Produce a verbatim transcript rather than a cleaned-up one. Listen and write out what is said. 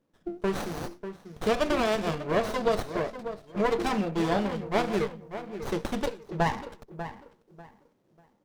versus Kevin Durant and Russell Westbrook. More to come will be only right here. So keep it back.